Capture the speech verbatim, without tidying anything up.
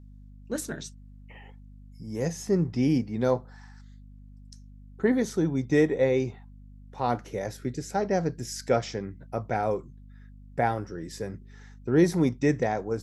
listeners. Yes, indeed. You know, previously we did a podcast. We decided to have a discussion about boundaries. And the reason we did that was